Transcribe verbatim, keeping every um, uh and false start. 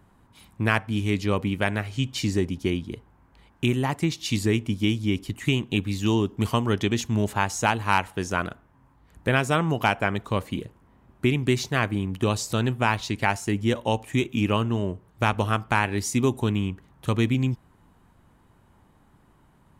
نه بی‌حجابی و نه هیچ چیز دیگه ایه. علتش چیزای دیگه ایه که توی این اپیزود میخوام راجبش مفصل حرف بزنم. به نظرم مقدمه کافیه. بریم بشنویم داستان ورشکستگی آب توی ایرانو و با هم بررسی بکنیم تا ببینیم